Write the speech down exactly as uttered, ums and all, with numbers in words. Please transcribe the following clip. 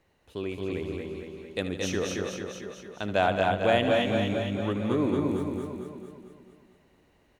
completely immature, and that when you remove